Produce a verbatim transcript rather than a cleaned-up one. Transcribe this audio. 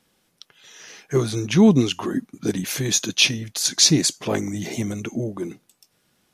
It was in Jordan's group that he first achieved success playing the Hammond organ.